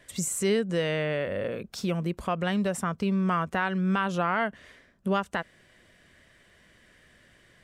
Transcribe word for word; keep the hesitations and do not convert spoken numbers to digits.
suicides euh, qui ont des problèmes de santé mentale majeurs doivent attendre